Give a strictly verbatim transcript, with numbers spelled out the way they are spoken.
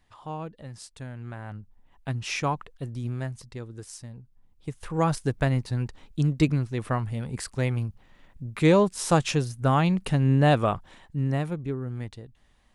hard and stern man, and shocked at the immensity of the sin, he thrust the penitent indignantly from him, exclaiming, "Guilt such as thine can never, never be remitted."